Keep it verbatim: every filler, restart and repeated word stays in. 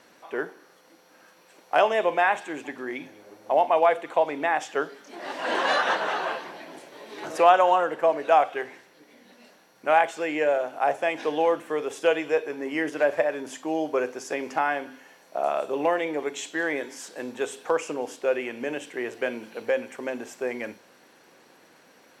I only have a master's degree. I want my wife to call me master. So I don't want her to call me doctor. No, actually, uh, I thank the Lord for the study that in the years that I've had in school, but at the same time, uh, the learning of experience and just personal study and ministry has been, been a tremendous thing. And